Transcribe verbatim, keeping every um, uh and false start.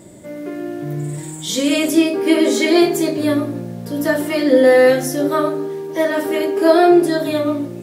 J'ai dit que j'étais bien, tout à fait l'air serein. Elle a fait comme de rien.